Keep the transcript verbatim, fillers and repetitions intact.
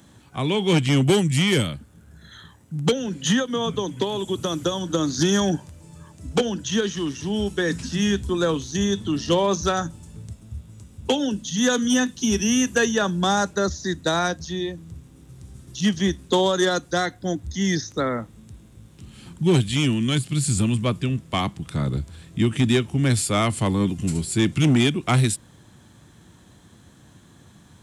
Alô, Gordinho, bom dia. Bom dia, meu odontólogo Dandão, Danzinho. Bom dia, Juju, Betito, Leozito, Josa. Bom dia, minha querida e amada cidade de Vitória da Conquista. Gordinho, nós precisamos bater um papo, cara. E eu queria começar falando com você, primeiro, a respeito